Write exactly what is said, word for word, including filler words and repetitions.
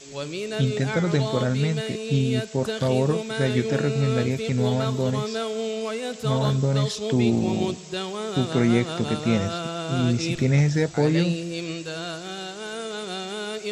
Inténtalo temporalmente y por favor, o sea, yo te recomendaría que no abandones, no abandones tu, tu proyecto que tienes. Y si tienes ese apoyo,